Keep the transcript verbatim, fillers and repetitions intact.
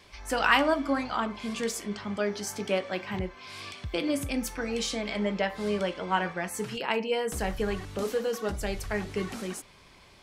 So I love going on Pinterest and Tumblr just to get like kind of fitness inspiration and then definitely like a lot of recipe ideas. So I feel like both of those websites are a good place.